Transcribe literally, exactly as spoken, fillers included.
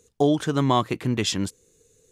alter the market conditions